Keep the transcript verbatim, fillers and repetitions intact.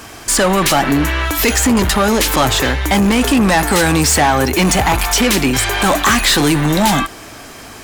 sew a button, fixing a toilet flusher, and making macaroni salad into activities they'll actually want.